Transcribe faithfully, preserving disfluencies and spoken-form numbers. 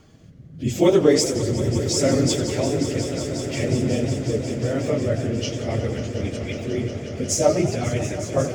Before the race, there was a wave of sirens for Kelly McKinnon, a Kenyan man who broke the marathon record in Chicago in twenty twenty-three, but sadly died in a park